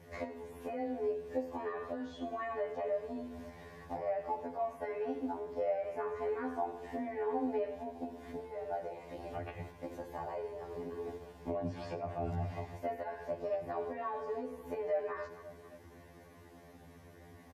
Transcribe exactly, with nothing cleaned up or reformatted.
très difficile, mais plus qu'on en touche, moins de calories euh, qu'on peut consommer. Donc, euh, les entraînements sont plus longs, mais beaucoup plus euh, modérés. Okay. Et ça, ça l'aide énormément. Moins difficile à faire. C'est ça. Fait que si on peut l'endurer, c'est de marcher.